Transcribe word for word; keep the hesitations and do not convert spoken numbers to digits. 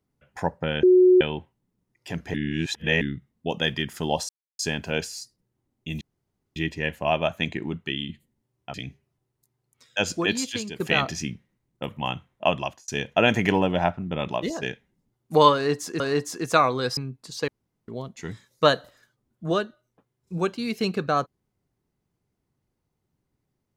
proper compared to what they did for Los Santos in G T A five, I think it would be amazing. As, it's just a about... fantasy of mine. I would love to see it. I don't think it'll ever happen, but I'd love yeah. to see it. Well, it's it's it's our list to say what you want. True. But what what do you think about